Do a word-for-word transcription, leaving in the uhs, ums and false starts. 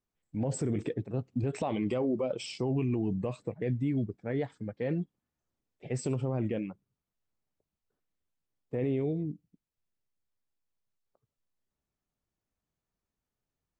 مصر بالك... انت بتط- بتطلع من جو بقى الشغل والضغط والحاجات دي، وبتريح في مكان تحس انه شبه الجنه. تاني يوم